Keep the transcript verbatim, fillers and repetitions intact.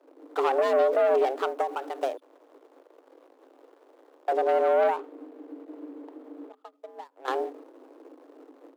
ก่อนหน้านี้ก็เห็นทำตัวปกติเราจะไม่รู้หรอกว่าเขาเป็นแบบนั้น